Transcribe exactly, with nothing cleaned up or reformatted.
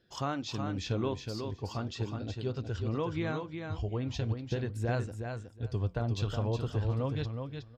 כוחן של ממשלות וכוחן של ענקיות הטכנולוגיה, אנחנו רואים שהמטוטלת זזה לטובתן של חברות הטכנולוגיה.